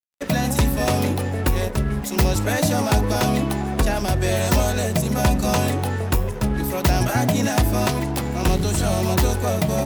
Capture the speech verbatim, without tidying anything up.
Plenty for me, yeah. Too much pressure, my bound. Jam my bear, more let him back on. Before I'm back in a phone, I'm a to show, I'm a to go, go.